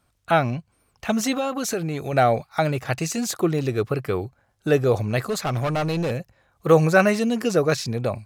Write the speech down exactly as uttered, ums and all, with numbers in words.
आं थामजिबा बोसोरनि उनाव आंनि खाथिसिन स्कुलनि लोगोफोरखौ लोगो हमनायखौ सानहरनानैनो रंजानायजोंनो गोजावगासिनो दं।